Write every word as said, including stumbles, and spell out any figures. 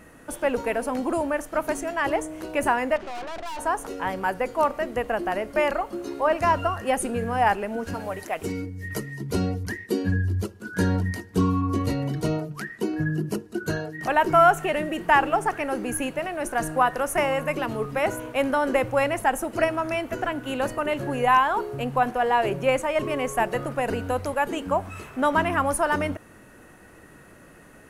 Los peluqueros son groomers profesionales que saben de todas las razas, además de cortes, de tratar el perro o el gato y asimismo de darle mucho amor y cariño. Hola a todos, quiero invitarlos a que nos visiten en nuestras cuatro sedes de Glamour Pest, en donde pueden estar supremamente tranquilos con el cuidado en cuanto a la belleza y el bienestar de tu perrito o tu gatico. No manejamos solamente